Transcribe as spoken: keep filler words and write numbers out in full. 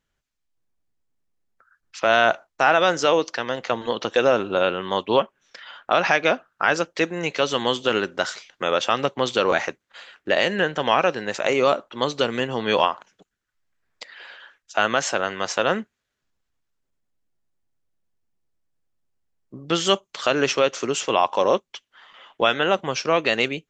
فتعالى بقى نزود كمان كام نقطة كده لل- للموضوع. اول حاجه عايزك تبني كذا مصدر للدخل، ما يبقاش عندك مصدر واحد، لان انت معرض ان في اي وقت مصدر منهم يقع. فمثلا مثلا بالظبط خلي شويه فلوس في العقارات، واعمل لك مشروع جانبي